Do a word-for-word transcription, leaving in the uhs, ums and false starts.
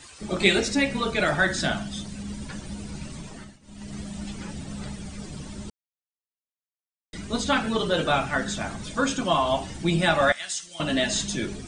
Okay, let's take a look at our heart sounds. Let's talk a little bit about heart sounds. First of all, we have our S one and S two.